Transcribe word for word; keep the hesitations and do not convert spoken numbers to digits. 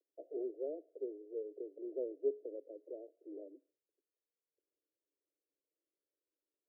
aux gens que je, que je les invite sur le podcast. Puis, euh,